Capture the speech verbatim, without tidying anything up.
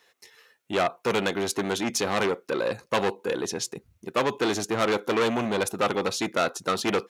Ja todennäköisesti myös itse harjoittelee tavoitteellisesti. Ja tavoitteellisesti harjoittelu ei mun mielestä tarkoita sitä, että sitä on sidottu